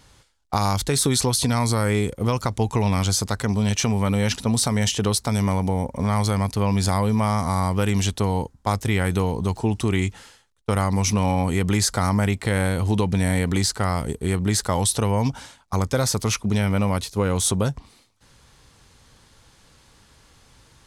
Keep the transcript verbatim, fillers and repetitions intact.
A v tej súvislosti naozaj veľká poklona, že sa takému niečomu venuješ, k tomu sa mi ešte dostaneme, lebo naozaj ma to veľmi zaujíma a verím, že to patrí aj do, do kultúry, ktorá možno je blízka Amerike, hudobne je blízka, je blízka ostrovom, ale teraz sa trošku budeme venovať tvojej osobe.